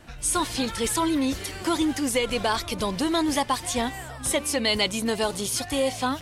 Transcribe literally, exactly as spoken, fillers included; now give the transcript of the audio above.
Sans filtre et sans limite, Corinne Touzet débarque dans Demain nous appartient, cette semaine à dix-neuf heures dix sur T F un